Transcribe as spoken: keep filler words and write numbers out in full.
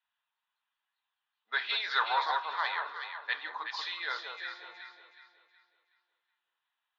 The heather was on fire, and you could see a thin